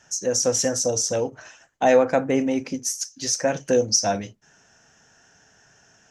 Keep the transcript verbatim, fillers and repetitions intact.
essa sensação. Aí eu acabei meio que des- descartando, sabe?